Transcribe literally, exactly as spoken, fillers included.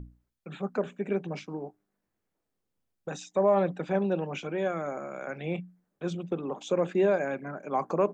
بنفكر في فكرة مشروع. بس طبعا انت فاهم ان المشاريع يعني ايه نسبة الخسارة فيها، يعني العقارات